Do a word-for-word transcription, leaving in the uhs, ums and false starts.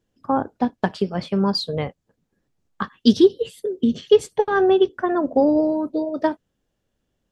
か、だった気がしますね。あ、イギリス、イギリスとアメリカの合同だっ